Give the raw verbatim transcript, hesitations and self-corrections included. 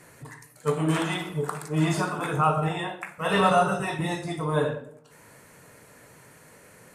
क्योंकि म्यूजिशियन तो मेरे साथ नहीं है, पहले बताते थे बेइज्जती तो मैं